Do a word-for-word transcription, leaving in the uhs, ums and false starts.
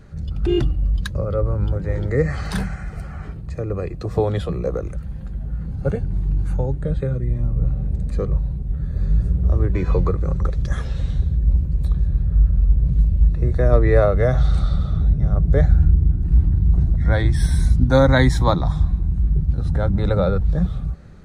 और अब हम मुझेंगे, चल भाई तू फ़ोन ही सुन ले पहले। अरे फॉग कैसे आ रही है यहाँ पे? चलो अभी डीफॉगर पे ऑन करते हैं। ठीक है, अब ये आ गया यहाँ पे राइस, द राइस वाला, उसके आगे लगा देते हैं।